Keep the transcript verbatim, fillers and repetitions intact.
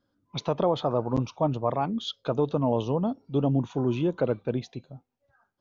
Està travessada per uns quants barrancs que doten a la zona d'una morfologia característica.